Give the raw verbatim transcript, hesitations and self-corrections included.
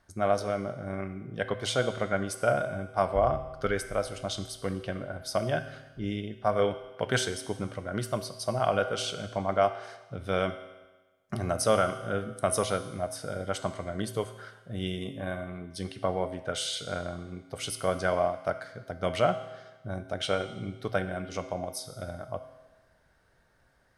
Znalazłem jako pierwszego programistę Pawła, który jest teraz już naszym wspólnikiem w Sonie i Paweł po pierwsze jest głównym programistą Sona, ale też pomaga w, nadzorem, w nadzorze nad resztą programistów i dzięki Pawłowi też to wszystko działa tak, tak dobrze. Także tutaj miałem dużą pomoc od